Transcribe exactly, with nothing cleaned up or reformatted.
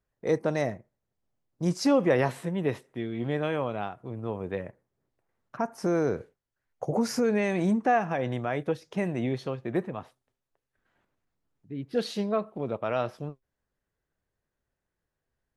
えっとね、日曜日は休みですっていう夢のような運動部で、かつ、ここ数年インターハイに毎年県で優勝して出てます。で、一応進学校だから、そん